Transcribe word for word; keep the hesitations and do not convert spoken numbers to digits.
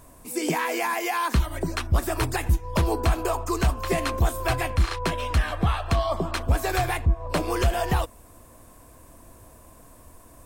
Si ya ya ya Wase mukati Omu bando kunok Zen post bagat Adina wabo Wase bebat Omu lolo now